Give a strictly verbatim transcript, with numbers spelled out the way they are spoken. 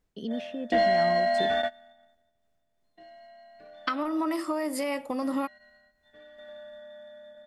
Initiative নেওয়া উচিত? আমার মনে হয় যে কোনো ধরনের